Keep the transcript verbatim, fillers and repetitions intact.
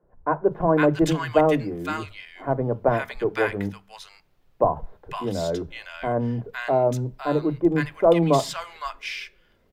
At the time, At I, didn't time value I didn't value having a back, having a that, back wasn't that wasn't bust, bust you know, you know and, um, and it would give me, so, would give me much so much